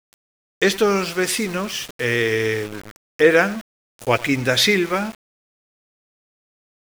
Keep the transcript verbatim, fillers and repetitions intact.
Estos vecinos eh, eran Joaquín da Silva,